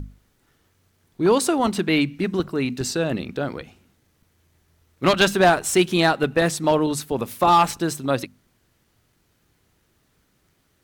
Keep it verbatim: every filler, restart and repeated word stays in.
We also want to be biblically discerning, don't we? We're not just about seeking out the best models for the fastest, the most